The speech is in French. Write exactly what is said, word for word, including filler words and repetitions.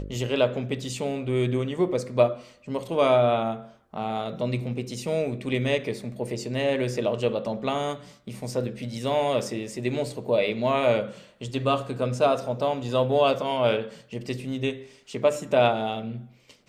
gérer la compétition de, de haut niveau parce que bah, je me retrouve à, à- dans des compétitions où tous les mecs sont professionnels, c'est leur job à temps plein, ils font ça depuis dix ans, c'est c'est des monstres quoi. Et moi, euh, je débarque comme ça à trente ans en me disant, bon, attends, euh, j'ai peut-être une idée. Je sais pas si tu as,